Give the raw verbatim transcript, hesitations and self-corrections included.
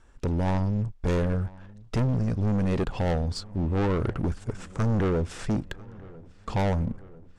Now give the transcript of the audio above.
The long, bare, dimly illuminated halls roared with the thunder of feet, calling,